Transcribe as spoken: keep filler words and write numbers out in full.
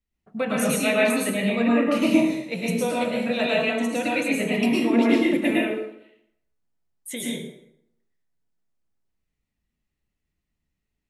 Bueno, Bueno, sí, sí, realmente se realmente se tenía que tenía que morir morir porque porque esto esto es es relativamente relativamente histórico y histórico y se se tenía tenía que que morir, morir, pero pero sí. sí.